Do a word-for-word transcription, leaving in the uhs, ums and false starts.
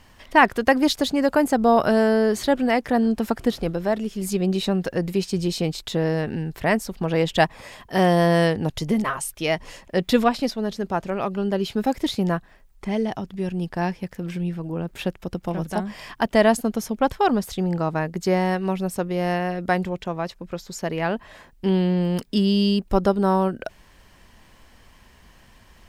Tak, to tak wiesz też nie do końca, bo y, Srebrny ekran, no to faktycznie Beverly Hills dziewięćdziesiąt dwieście dziesięć, czy y, Friendsów, może jeszcze, y, no czy Dynastię, y, czy właśnie Słoneczny Patrol oglądaliśmy faktycznie na teleodbiornikach, jak to brzmi w ogóle, przedpotopowo, co? A teraz no to są platformy streamingowe, gdzie można sobie binge-watchować po prostu serial y, i podobno